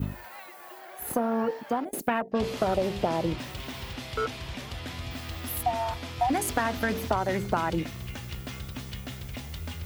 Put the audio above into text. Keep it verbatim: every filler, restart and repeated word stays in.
So Dennis Bradford's daughter's body. So Dennis Bradford's daughter's body.